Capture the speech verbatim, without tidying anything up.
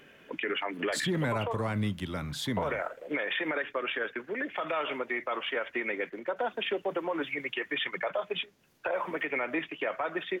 ο κύριος Ανδρουλάκης. Σήμερα προανήγγυλαν. Σήμερα. Ωραία. Ναι, σήμερα έχει παρουσία στη Βουλή. Φαντάζομαι ότι η παρουσία αυτή είναι για την κατάθεση. Οπότε, μόλις γίνει και επίσημη κατάθεση, θα έχουμε και την αντίστοιχη απάντηση